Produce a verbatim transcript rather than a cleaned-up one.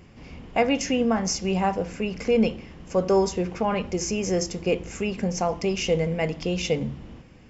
Every three months we have a free clinic for those with chronic diseases to get free consultation and medication